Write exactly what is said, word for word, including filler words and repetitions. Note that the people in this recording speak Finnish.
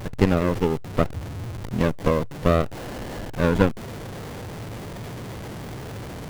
markkinaosuutta. Ja tuota, se